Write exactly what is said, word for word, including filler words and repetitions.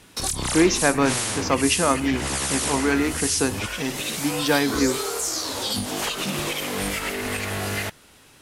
Grace Haven, The Salvation Army, and Aurelia Crescent, and Binjai Vale.